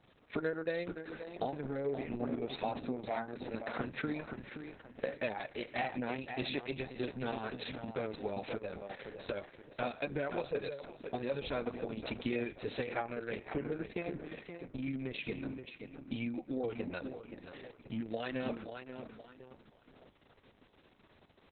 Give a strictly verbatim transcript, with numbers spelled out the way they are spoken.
for Notre Dame on the road in one of the most hostile environments in the country at, at night. It's just, it just does not bode well for them. So, uh, but I will say this, on the other side of the point, to give to say how Notre Dame could win this game, you Michigan them, you Oregon them, you line up, line up, line up.